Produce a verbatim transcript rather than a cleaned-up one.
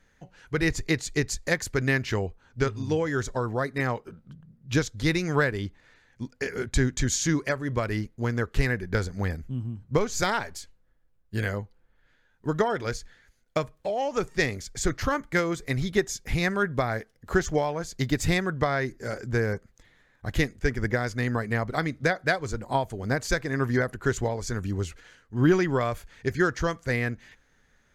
But it's it's it's exponential. The mm-hmm. lawyers are right now just getting ready to to sue everybody when their candidate doesn't win. Mm-hmm. Both sides, you know. Regardless of all the things, so Trump goes and he gets hammered by Chris Wallace. He gets hammered by uh, the. I can't think of the guy's name right now, but I mean, that that was an awful one. That second interview after Chris Wallace interview was really rough. If you're a Trump fan,